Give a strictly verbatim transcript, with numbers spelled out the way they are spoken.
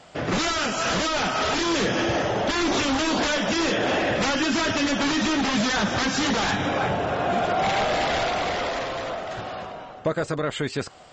Раз, два, три. Путин, уходи. Мы обязательно победим, друзья. Спасибо. Пока собравшиеся